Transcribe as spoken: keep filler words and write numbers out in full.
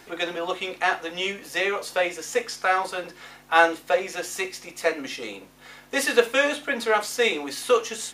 we're going to be looking at the new Xerox Phaser six thousand and Phaser sixty ten machine. This is the first printer I've seen with such a